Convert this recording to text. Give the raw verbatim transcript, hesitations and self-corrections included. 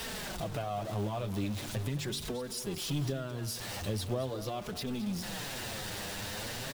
about a lot of the adventure sports that he does, as well as opportunities